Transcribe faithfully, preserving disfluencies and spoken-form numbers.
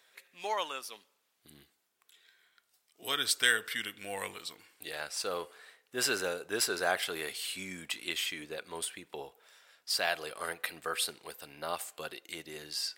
moralism. Hmm. What is therapeutic moralism? Yeah, so this is a this is actually a huge issue that most people sadly aren't conversant with enough, but it is